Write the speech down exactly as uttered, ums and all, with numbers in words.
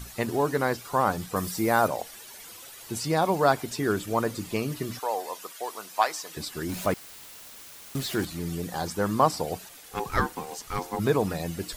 and organized crime from Seattle. The Seattle racketeers wanted to gain control of the Portland vice industry by using the Teamsters Union as their muscle, and Airbuds as the middleman between